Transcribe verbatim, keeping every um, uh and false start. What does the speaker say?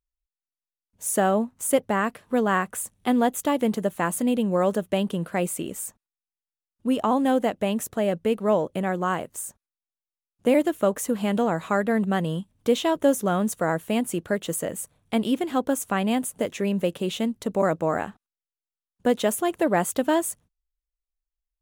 So, sit back, relax, and let's dive into the fascinating world of banking crises. We all know that banks play a big role in our lives. They're the folks who handle our hard-earned money, dish out those loans for our fancy purchases, and even help us finance that dream vacation to Bora Bora. But just like the rest of us,